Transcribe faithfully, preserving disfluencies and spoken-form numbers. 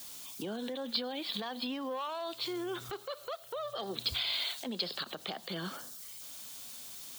Your little Joyce loves you all, too. Oh, let me just pop a pep pill.